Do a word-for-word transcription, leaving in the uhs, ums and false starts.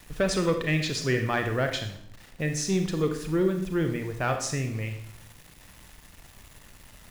The professor looked anxiously in my direction, and seemed to look through and through me without seeing me.